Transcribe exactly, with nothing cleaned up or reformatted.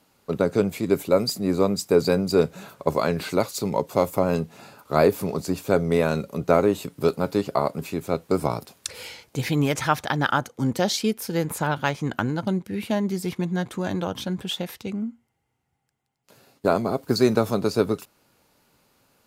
Und da können viele Pflanzen, die sonst der Sense auf einen Schlag zum Opfer fallen, reifen und sich vermehren. Und dadurch wird natürlich Artenvielfalt bewahrt. Definiert Haft eine Art Unterschied zu den zahlreichen anderen Büchern, die sich mit Natur in Deutschland beschäftigen? Ja, mal abgesehen davon, dass er wirklich